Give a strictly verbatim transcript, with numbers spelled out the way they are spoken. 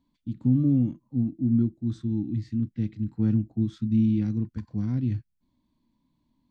E como o, o meu curso, o ensino técnico, era um curso de agropecuária,